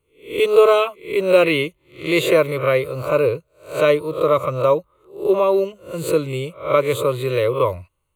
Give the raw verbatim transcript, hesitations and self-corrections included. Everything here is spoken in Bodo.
इन्दरा इन्दारी ग्लेशियारनिफ्राय ओंखारो जाय उत्तराखन्डआव कुमाऊं ओनसोलनि बागेश्वर जिल्लायाव दं।